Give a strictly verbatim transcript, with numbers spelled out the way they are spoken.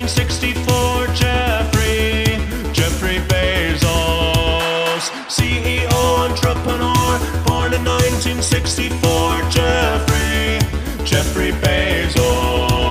sixty-four, Jeffrey, Jeffrey Bezos, C E O, entrepreneur, born in nineteen sixty-four, Jeffrey, Jeffrey Bezos.